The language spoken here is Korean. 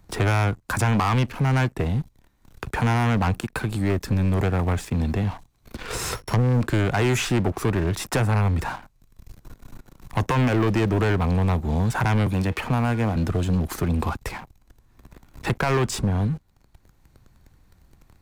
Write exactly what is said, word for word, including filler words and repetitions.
제가 가장 마음이 편안할 때 그 편안함을 만끽하기 위해 듣는 노래라고 할 수 있는데요. 저는 그 아이유 씨 목소리를 진짜 사랑합니다. 어떤 멜로디의 노래를 막론하고 사람을 굉장히 편안하게 만들어주는 목소리인 것 같아요. 색깔로 치면